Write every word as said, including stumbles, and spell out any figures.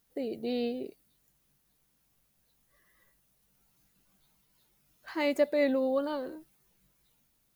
สีดีใครจะไปรู้ล่ะ